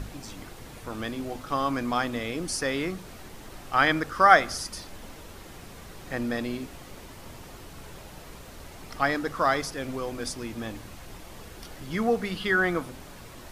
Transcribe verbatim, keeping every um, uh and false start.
For many will come in my name, saying, I am the Christ, and many, I am the Christ, and will mislead many. You will be hearing of